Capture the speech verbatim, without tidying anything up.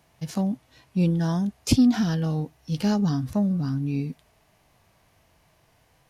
大風，元朗天下路而家橫風橫雨